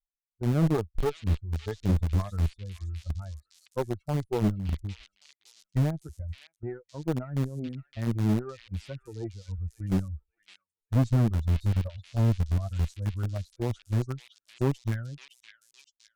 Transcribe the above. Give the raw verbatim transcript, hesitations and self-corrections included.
The number of persons who are victims of modern slavery is the highest, over twenty-four million people. In Africa, they are over nine million, and in Europe and Central Asia over three million. These numbers included all forms of modern slavery like forced labor, forced marriage,